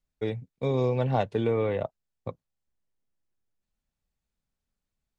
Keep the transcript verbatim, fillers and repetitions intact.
เออมันหายไปเลยอะแบบ